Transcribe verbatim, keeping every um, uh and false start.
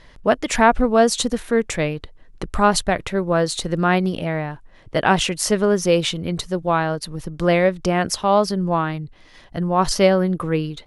What the trapper was to the fur trade, the prospector was to the mining era that ushered civilization into the wilds with a blare of dance halls and wine and wassail and greed.